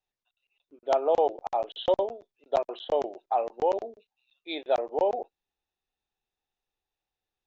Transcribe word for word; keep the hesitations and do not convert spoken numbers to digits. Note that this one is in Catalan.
De l'ou al sou, del sou al bou i del bou...